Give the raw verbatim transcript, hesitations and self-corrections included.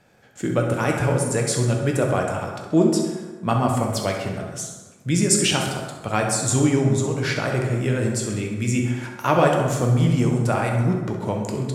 für über dreitausendsechshundert Mitarbeiter hat und Mama von zwei Kindern ist. Wie sie es geschafft hat, bereits so jung so eine steile Karriere hinzulegen, wie sie Arbeit und Familie unter einen Hut bekommt und